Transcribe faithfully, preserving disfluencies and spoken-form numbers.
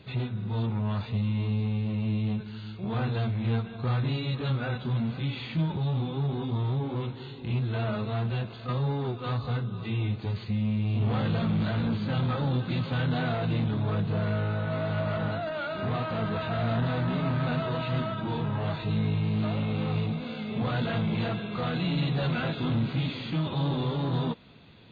يحب الرحيم. ولم يبق لي دمعة في الشؤون إلا غدت فوق خدي تسيل. ولم أنس موقفنا للوداع وقد حان ممن أحب الرحيم. ولم يبق لي دمعة في الشؤون